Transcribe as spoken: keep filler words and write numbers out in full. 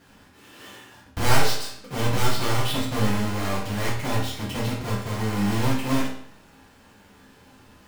Last, or last options for you, uh, Jamaica strategic portfolio, you want to